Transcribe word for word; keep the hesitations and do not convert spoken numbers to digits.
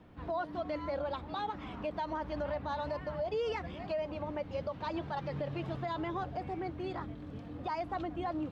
Pozos del Cerro de las Pavas, que estamos haciendo reparación de tuberías, que venimos metiendo caños para que el servicio sea mejor. Esa es mentira. Ya esa mentira ni